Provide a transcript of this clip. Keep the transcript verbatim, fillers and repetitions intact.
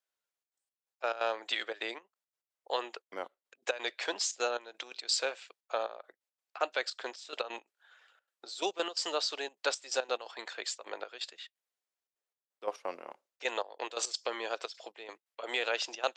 ähm, dir überlegen und ja. deine Künste, deine Do-it-yourself äh, Handwerkskünste dann so benutzen, dass du den, das Design dann auch hinkriegst am Ende, richtig? Doch schon, ja. Genau, und das ist bei mir halt das Problem. Bei mir reichen die Hand,